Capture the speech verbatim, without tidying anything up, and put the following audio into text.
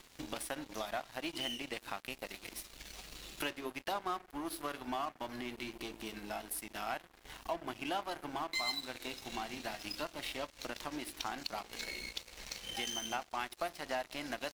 बसंत द्वारा हरी झंडी देखा के करे गई। प्रतियोगिता में पुरुष वर्ग में बमनेडी के गेंदलाल सिदार और महिला वर्ग में पामगढ़ के कुमारी राधिका कश्यप प्रथम स्थान प्राप्त करेंगे, जिन मन ला पाँच पाँच हजार के नगद